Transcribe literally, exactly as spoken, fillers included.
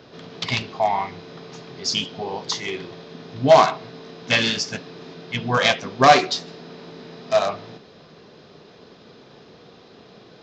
ping pong is equal to one. That is, that if we're at the right uh,